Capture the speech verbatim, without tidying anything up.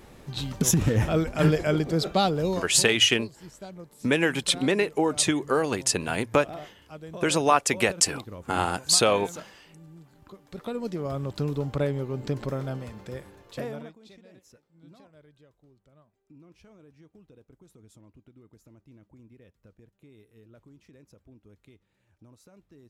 Gito, sì. alle, alle, alle tue spalle. Oh, conversation, minute or, two, minute or two early tonight, but there's a lot to get to. Uh, so, per quale motivo hanno ottenuto un premio contemporaneamente? C'è una coincidenza. Non c'è una regia occulta, no? Non c'è una regia occulta ed è per questo che sono tutte e due questa mattina qui in diretta, perché eh, la coincidenza appunto è che nonostante